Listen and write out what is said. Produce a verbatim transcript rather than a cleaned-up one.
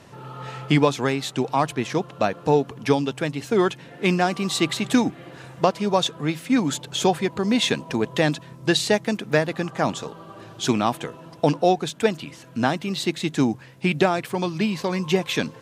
He was raised to Archbishop by Pope John the twenty-third in nineteen sixty-two, but he was refused Soviet permission to attend the Second Vatican Council. Soon after, on August twentieth, nineteen sixty-two, he died from a lethal injection